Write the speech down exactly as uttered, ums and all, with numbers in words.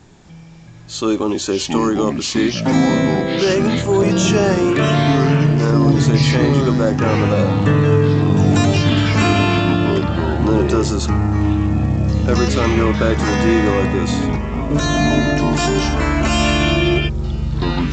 So when you say story, go up to C. Begging for your change. And when you say change, you go back down to that. And then it does this. Every time you go back to the D, you go like this.